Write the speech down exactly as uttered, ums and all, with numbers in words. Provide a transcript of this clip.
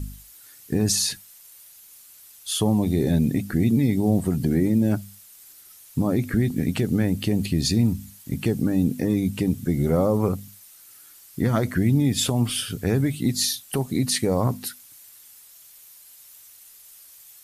is sommige en ik weet niet, gewoon verdwenen. Maar ik weet niet, ik heb mijn kind gezien. Ik heb mijn eigen kind begraven. Ja, ik weet niet, soms heb ik iets, toch iets gehad.